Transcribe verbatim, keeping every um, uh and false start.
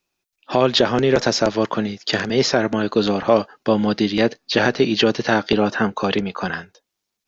حال جهانی را تصور کنید که همهی سرمایه‌گذارها با مدیریت جهت ایجاد تغییرات همکاری میکنند.